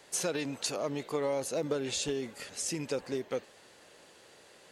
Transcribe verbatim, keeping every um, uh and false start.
Szerint, amikor az emberiség szintet lépett